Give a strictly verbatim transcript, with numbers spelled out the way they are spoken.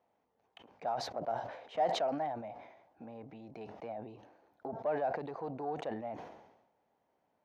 क्या पता, शायद चढ़ना है हमें, मे बी देखते हैं। अभी ऊपर जाके देखो दो चल रहे हैं।